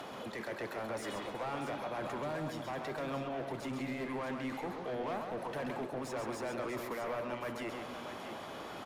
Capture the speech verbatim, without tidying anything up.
nteekateekanga zino kubanga abantu bangi baateekangamu okujingirira ebiwandiiko oba okutandika okubuzaabuza nga beefuula abannamagye